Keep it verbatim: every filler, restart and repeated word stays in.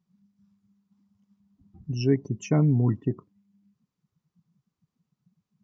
джеки чан мультик